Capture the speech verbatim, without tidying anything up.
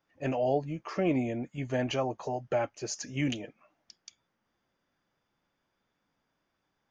an all-Ukrainian Evangelical Baptist Union.